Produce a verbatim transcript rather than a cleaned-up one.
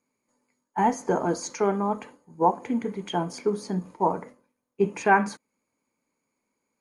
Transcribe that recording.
As the astronaut walked into the translucent pod, it transformed